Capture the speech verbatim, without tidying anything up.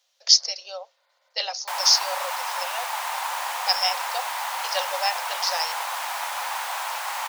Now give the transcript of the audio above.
exterior de la Fundació Rockefeller d'Amèrica i del govern del Zaire.